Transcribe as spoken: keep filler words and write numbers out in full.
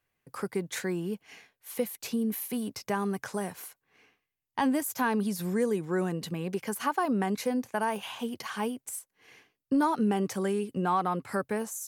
a crooked tree, fifteen feet down the cliff. And this time he's really ruined me because have I mentioned that I hate heights? Not mentally, not on purpose,